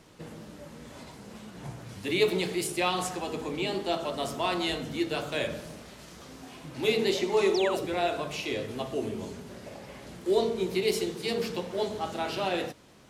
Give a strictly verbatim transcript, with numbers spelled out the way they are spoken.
древнехристианского документа под названием Дидахе. Мы для чего его разбираем вообще, напомню вам. Он интересен тем, что он отражает